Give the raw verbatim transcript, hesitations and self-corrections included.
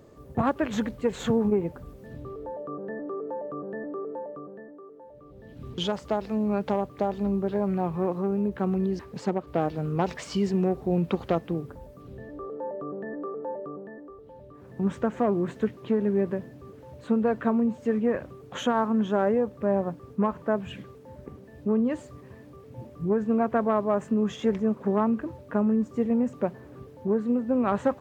баатар жігіттер шығу керек. Жастардың талаптарының бірі мына ғылыми коммунизм сабақтарын, марксизм оқуын тоқтату. Мұстафа Өзтүрк келіп еді. Сонда коммунистерге құшағын жайып, баяғы мақтап жүр. О нес? Өзінің ата бабасын осы жерден қуған кім? Коммунистер емес па? Өзіміздің аса